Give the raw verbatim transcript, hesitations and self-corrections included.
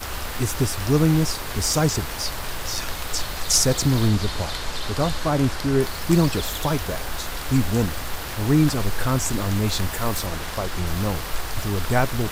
It's this willingness, decisiveness, that sets Marines apart. With our fighting spirit, we don't just fight battles, we win them. Marines are the constant our nation counts on to fight the unknown. Through adaptable